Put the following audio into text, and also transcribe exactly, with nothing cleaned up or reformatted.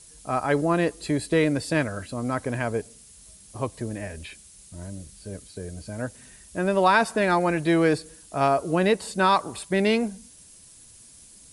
Uh, I want it to stay in the center, so I'm not going to have it hooked to an edge. All right, I'm going to stay in the center. And then the last thing I want to do is, uh, when it's not spinning,